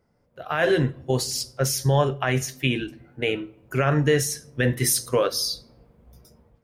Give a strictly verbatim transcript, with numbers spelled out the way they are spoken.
The island hosts a small ice field named Grandes Ventisqueros.